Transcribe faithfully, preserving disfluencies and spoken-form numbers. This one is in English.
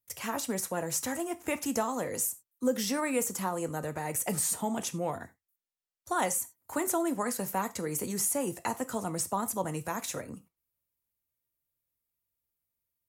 cashmere sweater starting at fifty dollars, luxurious Italian leather bags, and so much more. Plus, Quince only works with factories that use safe, ethical, and responsible manufacturing.